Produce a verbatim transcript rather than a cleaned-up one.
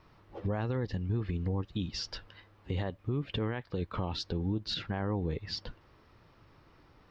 Rather than moving northeast, they had moved directly across the wood's narrow waist.